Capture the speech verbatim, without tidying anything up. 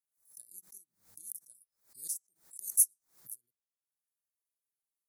טעיתי ביג טיים, יש פה פצע.